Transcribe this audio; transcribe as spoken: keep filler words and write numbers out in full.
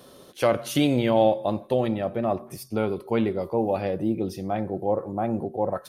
Jorginho Antonia penaltist löödud kolliga Go Ahead Eaglesi mängu, kor- mängu korraks